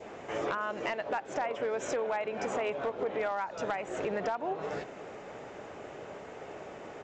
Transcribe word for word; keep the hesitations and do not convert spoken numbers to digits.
Um, and at that stage we were still waiting to see if Brooke would be alright to race in the double.